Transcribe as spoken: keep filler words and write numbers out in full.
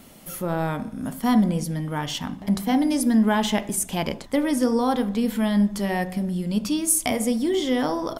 of uh, feminism in Russia. And feminism in Russia is scattered. There is a lot of different uh, communities. As a usual,